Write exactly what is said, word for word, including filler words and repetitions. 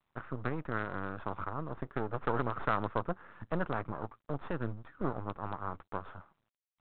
echt veel beter uh, zal gaan, als ik uh, dat zo mag samenvatten. En het lijkt me ook ontzettend duur om dat allemaal aan te passen.